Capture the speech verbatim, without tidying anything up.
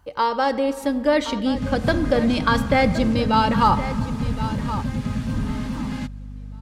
आवा दे संघर्ष गी खत्म करने आस्तै जिम्मेवार हा।